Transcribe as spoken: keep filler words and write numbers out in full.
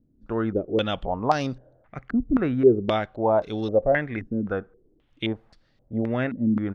story that went up online a couple of years back, where it was apparently said that if you went and you